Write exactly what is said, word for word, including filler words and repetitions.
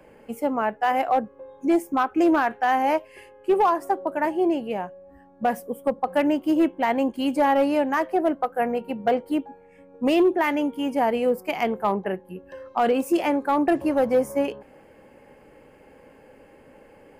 इसे मारता है और इतने स्मार्टली मारता है कि वो आज तक पकड़ा ही नहीं गया। बस उसको पकड़ने की ही प्लानिंग की जा रही है, और ना केवल पकड़ने की बल्कि मेन प्लानिंग की जा रही है उसके एनकाउंटर की। और इसी एनकाउंटर की वजह से